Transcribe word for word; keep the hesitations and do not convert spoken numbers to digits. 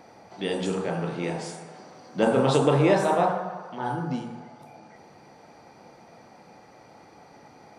dianjurkan berhias. Dan termasuk berhias apa? Mandi.